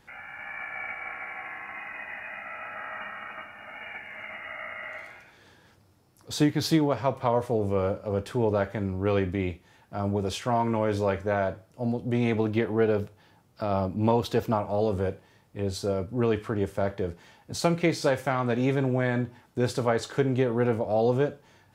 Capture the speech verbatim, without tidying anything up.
So you can see what, how powerful of a, of a tool that can really be. Um, with a strong noise like that, almost being able to get rid of uh, most, if not all of it, is uh, really pretty effective. In some cases I found that even when this device couldn't get rid of all of it,